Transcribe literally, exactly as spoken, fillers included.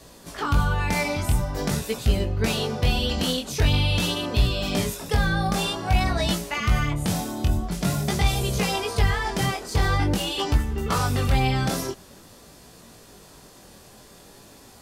Cars, the cute green baby train is going really fast. The baby train is chugga-chugging on the rails.